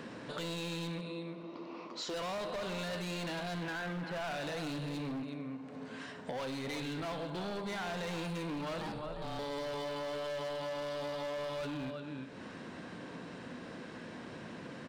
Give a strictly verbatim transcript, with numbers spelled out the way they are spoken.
صراط الذين أنعمت عليهم غير المغضوب عليهم ولا الضالين.